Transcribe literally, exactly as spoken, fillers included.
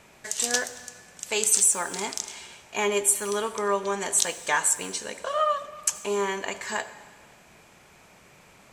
face assortment, and it's the little girl one that's like gasping. She's like, oh, and I cut